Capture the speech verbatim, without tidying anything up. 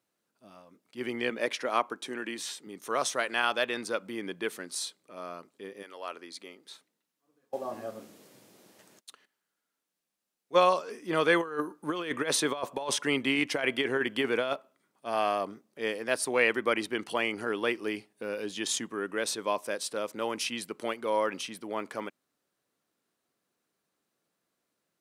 um, giving them extra opportunities. I mean, for us right now, that ends up being the difference uh, in, in a lot of these games. Hold on, Evan. Well, you know, they were really aggressive off ball screen D, try to get her to give it up. Um, and that's the way everybody's been playing her lately, uh, is just super aggressive off that stuff, knowing she's the point guard and she's the one coming.